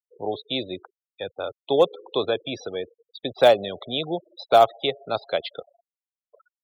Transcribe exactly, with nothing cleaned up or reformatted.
русский язык. Это тот, кто записывает специальную книгу «Ставки на скачках».